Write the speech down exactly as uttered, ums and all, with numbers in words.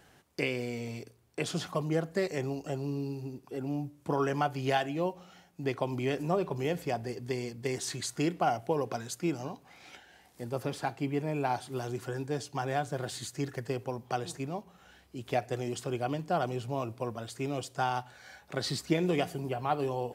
eh, eso se convierte en un, en un, en un problema diario de convivencia, no de convivencia, de, de, de existir para el pueblo palestino, ¿no? Entonces aquí vienen las, las diferentes maneras de resistir que tiene el pueblo palestino y que ha tenido históricamente. Ahora mismo el pueblo palestino está resistiendo y hace un llamado